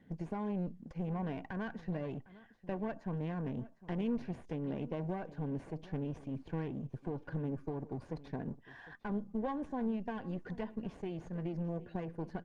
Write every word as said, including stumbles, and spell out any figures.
the design team on it, and actually they worked on the A M I, and interestingly they worked on the Citroen E C three, the forthcoming affordable Citroen. And once I knew that, you could definitely see some of these more playful, t